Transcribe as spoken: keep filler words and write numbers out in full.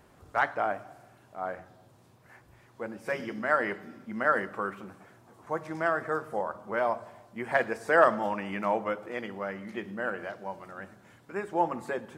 In fact, I, I, when they say you marry, you marry a person, what'd you marry her for? Well, you had the ceremony, you know, but anyway, you didn't marry that woman or anything. But this woman said